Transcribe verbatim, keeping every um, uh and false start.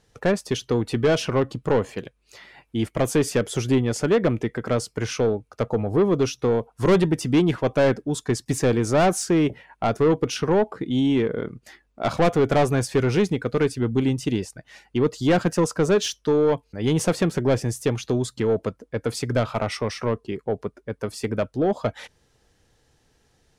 подкасте, что у тебя широкий профиль. И в процессе обсуждения с Олегом ты как раз пришел к такому выводу, что вроде бы тебе не хватает узкой специализации, а твой опыт широк и охватывает разные сферы жизни, которые тебе были интересны. И вот я хотел сказать, что я не совсем согласен с тем, что узкий опыт — это всегда хорошо, широкий опыт — это всегда плохо.